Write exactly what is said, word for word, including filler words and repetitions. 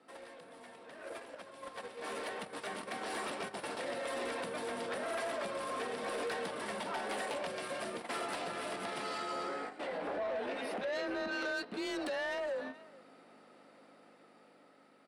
Standing looking at